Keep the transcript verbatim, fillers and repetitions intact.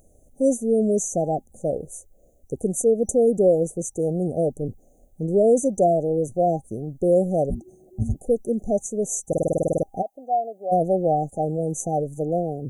His room was shut up close. The conservatory doors were standing open, and Rose Adada was walking, bareheaded, with a quick, impetuous step, up and down a gravel walk on one side of the lawn.